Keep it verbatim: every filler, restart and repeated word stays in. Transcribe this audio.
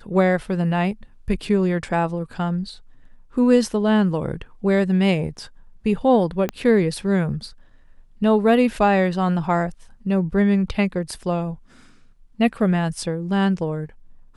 Where for the night peculiar traveller comes? Who is the landlord? Where the maids? Behold, what curious rooms! No ruddy fires on the hearth, no brimming tankards flow. Necromancer, landlord,